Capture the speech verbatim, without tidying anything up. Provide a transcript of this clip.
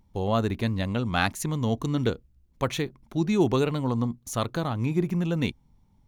പോവാതിരിക്കാൻ ഞങ്ങൾ മാക്സിമം നോക്കുന്നുണ്ട്, പക്ഷേ പുതിയ ഉപകരണങ്ങളൊന്നും സർക്കാർ അംഗീകരിക്കുന്നില്ലെന്നേ.